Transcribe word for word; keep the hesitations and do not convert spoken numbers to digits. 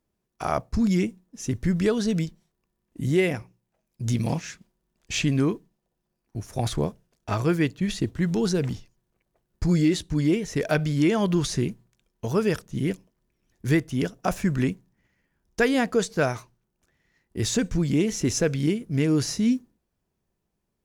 à Pouillet, c'est plus bien aux ébis. Hier, dimanche, Chino, ou François, a revêtu ses plus beaux habits. Pouiller, se pouiller, c'est habiller, endosser, revertir, vêtir, affubler, tailler un costard. Et se pouiller, c'est s'habiller, mais aussi